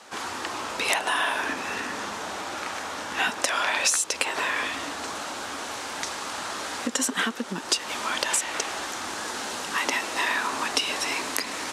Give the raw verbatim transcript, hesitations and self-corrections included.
be alone, outdoors together. It doesn't happen much anymore, does it? I don't know. What do you think?